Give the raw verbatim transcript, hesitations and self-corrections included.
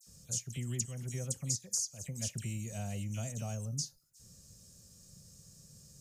That should be rejoined with the other twenty-six. I think there should be uh, United Island.